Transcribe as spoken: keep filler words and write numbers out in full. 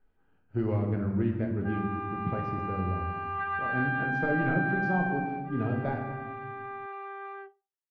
who are going to read that review with places they'll love. And, and so, you know, for example, you know, that